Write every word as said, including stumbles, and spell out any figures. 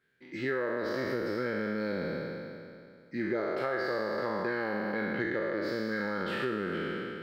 here on the sequence, then you've got Tyson come down and pick up this inland line scrimmage.